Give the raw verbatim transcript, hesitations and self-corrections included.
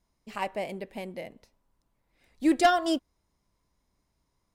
hyper independent. You don't need